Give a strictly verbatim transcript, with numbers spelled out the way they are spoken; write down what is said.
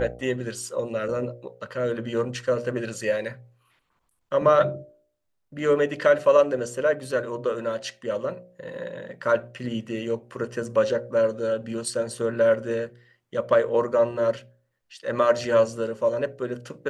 Evet diyebiliriz. Onlardan mutlaka öyle bir yorum çıkartabiliriz yani. Ama biyomedikal falan da mesela güzel. O da öne açık bir alan. Ee, kalp piliydi, yok protez bacaklarda, biyosensörlerde, yapay organlar, işte M R cihazları falan hep böyle tıp ve